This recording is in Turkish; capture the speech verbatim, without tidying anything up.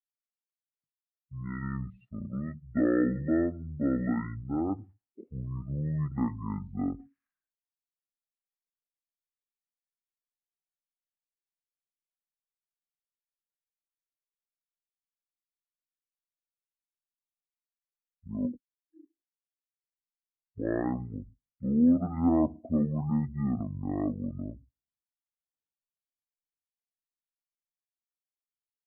Yeni bir soru. Daldan dala iner, kuyruğuyla gezer. Yok. Maymun. Doğru cevap kabul ediyorum ya bunu.